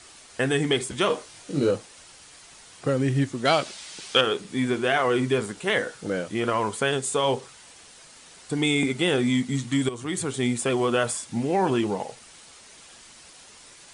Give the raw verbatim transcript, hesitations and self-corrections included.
and then he makes the joke. Yeah. Apparently he forgot. Uh, either that or he doesn't care. Yeah. You know what I'm saying? So, to me, again, you, you do those research and you say, well, that's morally wrong.